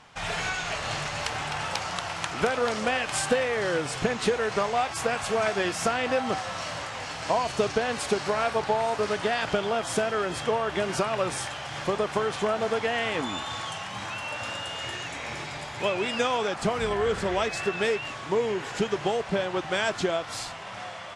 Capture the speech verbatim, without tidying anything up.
Veteran Matt Stairs, pinch hitter deluxe. That's why they signed him off the bench to drive a ball to the gap in left center and score Gonzalez for the first run of the game. Well, we know that Tony La Russa likes to make moves to the bullpen with matchups.